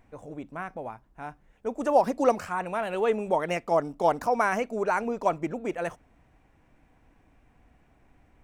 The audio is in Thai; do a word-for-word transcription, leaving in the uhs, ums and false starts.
กับโควิดมากป่าวะฮะแล้วกูจะบอกให้กูรำคาญมากเลยนะเว้ยมึงบอกกันเนี่ยก่อนก่อนเข้ามาให้กูล้างมือก่อนปิดลูกบิดอะไร